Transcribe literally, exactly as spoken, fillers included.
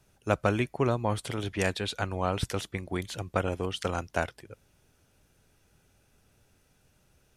La pel·lícula mostra els viatges anuals dels pingüins emperadors de l'Antàrtida.